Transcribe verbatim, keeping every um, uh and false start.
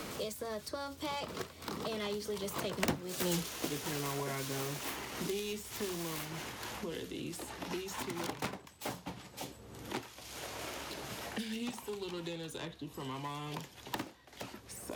It's a twelve pack, and I usually just take them with me. Depending on where I go. These two, um, what are these? These two. These two little dinners actually for my mom.